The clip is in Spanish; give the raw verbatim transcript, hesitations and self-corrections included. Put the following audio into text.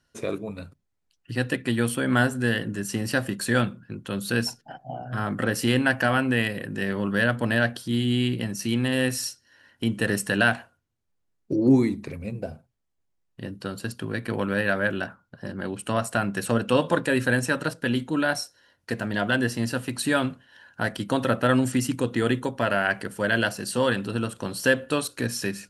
sea alguna. Fíjate que yo soy más de, de ciencia ficción, entonces Ah, ah, recién acaban de, de volver a poner aquí en cines Interestelar, uy, tremenda. y entonces tuve que volver a ir a verla. Eh, me gustó bastante, sobre todo porque a diferencia de otras películas que también hablan de ciencia ficción, aquí contrataron un físico teórico para que fuera el asesor, entonces los conceptos que se